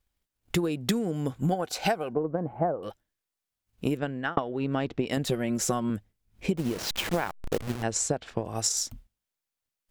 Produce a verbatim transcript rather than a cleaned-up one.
to a doom more terrible than hell. Even now we might be entering some hideous trap that he has set for us.